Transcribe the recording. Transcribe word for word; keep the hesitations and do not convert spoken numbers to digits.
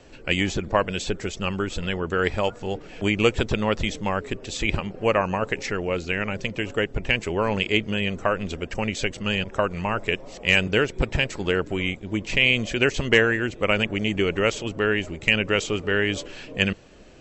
I used the Department of Citrus numbers, and they were very helpful. We looked at the Northeast market to see how, what our market share was there, and I think there's great potential. We're only eight million cartons of a twenty-six million carton market, and there's potential there if we, we change. There's some barriers, but I think we need to address those barriers. We can address those barriers, and